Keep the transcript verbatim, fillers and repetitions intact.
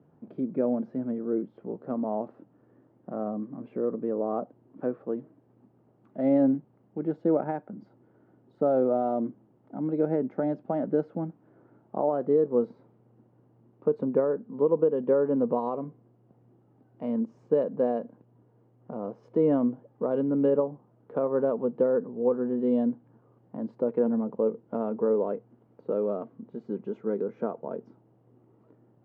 and keep going to see how many roots will come off. Um, I'm sure it'll be a lot, hopefully. And we'll just see what happens. So um, I'm going to go ahead and transplant this one. All I did was put some dirt, a little bit of dirt in the bottom, and set that uh, stem right in the middle, covered up with dirt, watered it in, and stuck it under my glow, uh, grow light. So uh, this is just regular shop lights.